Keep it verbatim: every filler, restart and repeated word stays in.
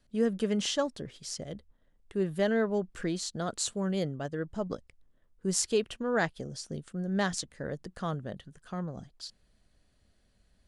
You have given shelter, he said, to a venerable priest not sworn in by the Republic, who escaped miraculously from the massacre at the convent of the Carmelites.